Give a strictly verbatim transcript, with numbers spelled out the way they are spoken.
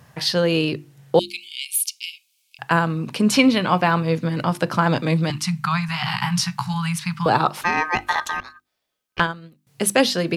actually organised um, contingent of our movement, of the climate movement, to go there and to call these people out, for, um, especially because